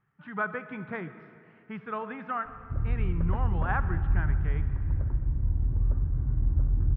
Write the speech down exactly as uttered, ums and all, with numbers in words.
By baking cakes. He said, oh, these aren't any normal average kind of cakes.